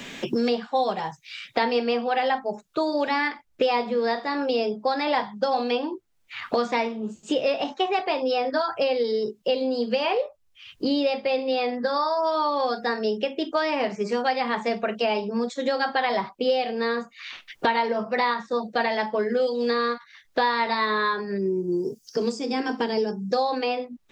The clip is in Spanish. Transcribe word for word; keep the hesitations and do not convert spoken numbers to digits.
mejoras. También mejora la postura, te ayuda también con el abdomen. O sea, si, es que es dependiendo el, el nivel y dependiendo también qué tipo de ejercicios vayas a hacer, porque hay mucho yoga para las piernas, para los brazos, para la columna, para, ¿cómo se llama? Para el abdomen.